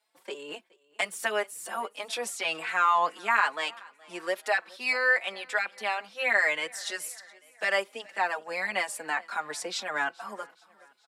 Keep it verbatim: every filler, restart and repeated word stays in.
And so it's so interesting how, yeah, like you lift up here and you drop down here, and it's just, but I think that awareness and that conversation around, oh, look,